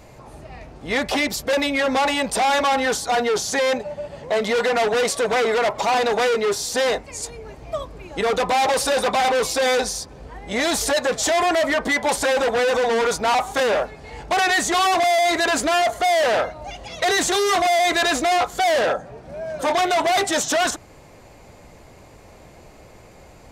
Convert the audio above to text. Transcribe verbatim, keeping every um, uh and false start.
You keep spending your money and time on your, on your sin, and you're going to waste away. You're going to pine away in your sins. You know what the Bible says? The Bible says, you said the children of your people say the way of the Lord is not fair. But it is your way that is not fair. It is your way that is not fair. For when the righteous turns